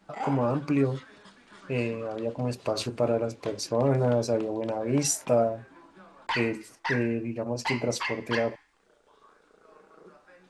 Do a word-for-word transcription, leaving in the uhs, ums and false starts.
como amplio, eh, había como espacio para las personas, había buena vista, el- eh, digamos que el transporte era